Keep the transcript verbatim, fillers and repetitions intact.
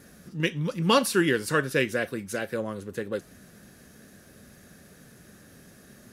months or years. It's hard to say exactly exactly how long it's been taking place.